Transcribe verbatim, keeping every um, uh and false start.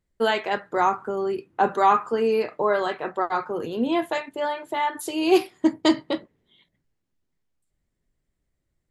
like a broccoli, a broccoli or like a broccolini if I'm feeling fancy.